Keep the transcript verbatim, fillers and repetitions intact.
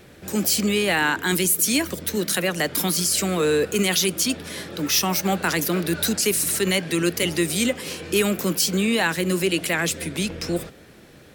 Continuer à investir, surtout au travers de la transition euh, énergétique, donc changement par exemple de toutes les fenêtres de l'hôtel de ville, et on continue à rénover l'éclairage public pour